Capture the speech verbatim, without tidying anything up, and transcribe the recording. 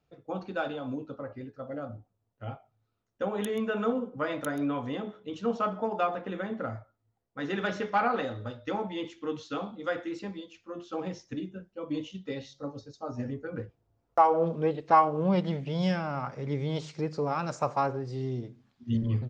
quanto que daria a multa para aquele trabalhador, tá? Então, ele ainda não vai entrar em novembro, a gente não sabe qual data que ele vai entrar, mas ele vai ser paralelo, vai ter um ambiente de produção e vai ter esse ambiente de produção restrita, que é o ambiente de testes para vocês fazerem também. No edital um, ele vinha, ele vinha escrito lá nessa fase de, vinha.